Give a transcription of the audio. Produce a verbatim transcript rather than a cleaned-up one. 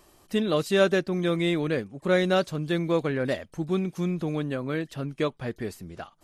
푸틴 러시아 대통령이 오늘 우크라이나 전쟁과 관련해 부분 군 동원령을 전격 발표했습니다.